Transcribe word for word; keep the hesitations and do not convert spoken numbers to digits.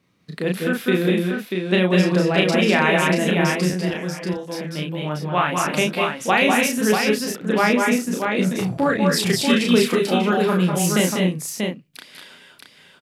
good for food, that it was a delight to the eyes, and that it was good to make one wise. Okay, why is this? Why is this? Why is this important strategically for overcoming sin?